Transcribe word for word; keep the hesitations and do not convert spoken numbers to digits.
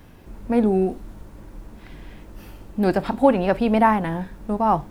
ไม่รู้หนูจะพูดอย่างนี้กับพี่ไม่ได้นะรู้เปล่า